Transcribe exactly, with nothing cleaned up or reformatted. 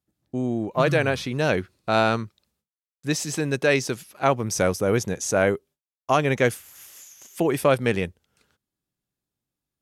Ooh, I don't actually know. Um, this is in the days of album sales, though, isn't it? So I'm going to go forty-five million.